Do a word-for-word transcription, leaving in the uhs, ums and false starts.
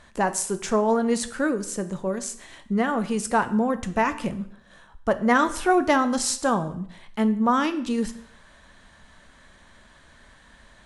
"That's the Troll and his crew," said the horse. "Now he's got more to back him. But now throw down the stone, and mind you